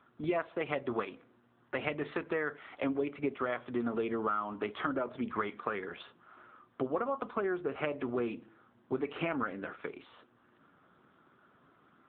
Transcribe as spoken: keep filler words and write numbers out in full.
yes, they had to wait. They had to sit there and wait to get drafted in a later round. They turned out to be great players. But what about the players that had to wait with a camera in their face?